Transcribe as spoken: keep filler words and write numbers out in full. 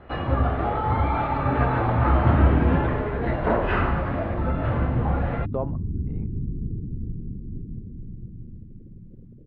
Toma.